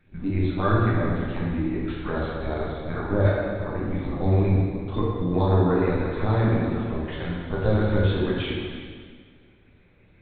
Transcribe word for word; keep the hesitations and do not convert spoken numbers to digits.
these arguments can be expressed as an array. All right, you can only put one array at a time into the function, but then essentially what you